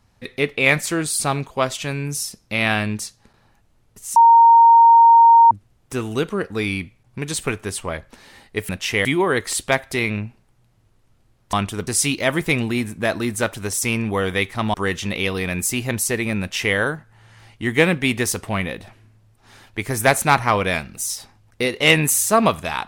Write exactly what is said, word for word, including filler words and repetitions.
It answers some questions and deliberately, let me just put it this way. If in the chair, if you are expecting onto the to see everything leads that leads up to the scene where they come on the bridge in Alien and see him sitting in the chair, you're going to be disappointed because that's not how it ends. It ends some of that,